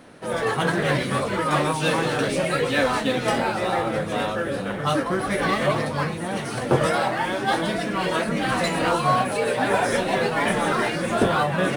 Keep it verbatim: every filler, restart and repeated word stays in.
A perfect hand, twenty-nine.